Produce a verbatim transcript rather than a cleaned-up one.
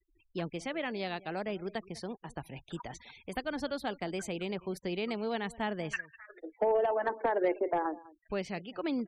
Y aunque sea verano y haga calor, hay rutas que son hasta fresquitas. Está con nosotros su alcaldesa Irene Justo. Irene, muy buenas tardes. Hola, buenas tardes, ¿qué tal? Pues aquí coment